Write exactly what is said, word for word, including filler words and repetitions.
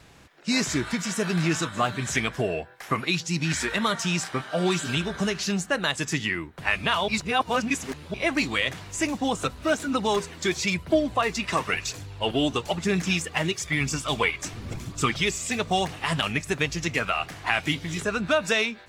Here's to fifty-seven years of life in Singapore. From H D Bs to M R Ts, we've always enabled connections that matter to you. And now, everywhere, Singapore's the first in the world to achieve full five G coverage. A world of opportunities and experiences await. So here's Singapore and our next adventure together. Happy fifty-seventh birthday!